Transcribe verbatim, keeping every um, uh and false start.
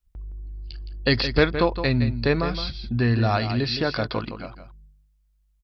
Experto en temas de la Iglesia católica.